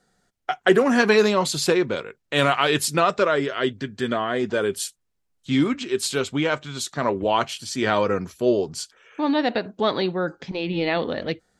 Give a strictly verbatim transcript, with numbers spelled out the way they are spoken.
I don't have anything else to say about it. And I, it's not that I, I d- deny that it's huge. It's just we have to just kind of watch to see how it unfolds. Well, not that, but bluntly, we're Canadian outlet. Like,